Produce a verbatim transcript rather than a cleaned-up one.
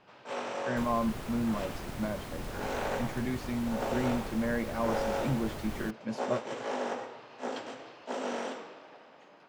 Grandma moonlights as matchmaker, introducing Green to marry Alice's English teacher, Miss Butler.